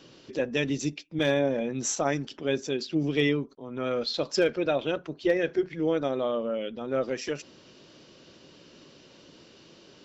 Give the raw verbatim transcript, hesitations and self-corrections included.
Là-dedans, des équipements, une scène qui pourrait s'ouvrir. On a sorti un peu d'argent pour qu'ils aillent un peu plus loin dans leur, dans leur recherche.